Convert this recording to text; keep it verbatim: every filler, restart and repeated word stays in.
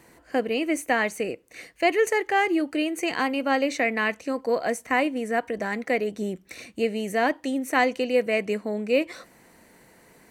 खबरें विस्तार से। फेडरल सरकार यूक्रेन से आने वाले शरणार्थियों को अस्थायी वीज़ा प्रदान करेगी। ये वीज़ा तीन साल के लिए वैध होंगे